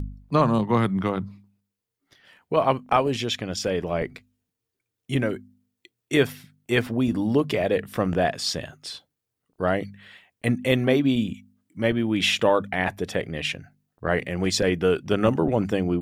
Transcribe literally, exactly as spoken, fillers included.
No, no, go ahead and go ahead. Well, I, I was just going to say, like, you know, if if we look at it from that sense, right, and and maybe maybe we start at the technician, right, and we say the the number one thing we